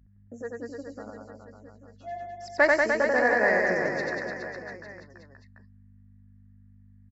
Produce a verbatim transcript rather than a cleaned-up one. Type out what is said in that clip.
Спасибо, дорогая девочка.